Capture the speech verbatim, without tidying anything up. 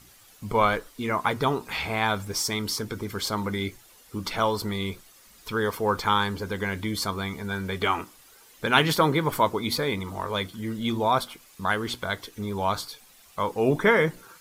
but, you know, I don't have the same sympathy for somebody who tells me three or four times that they're going to do something and then they don't. Then I just don't give a fuck what you say anymore. Like, you, you lost my respect and you lost, oh, okay,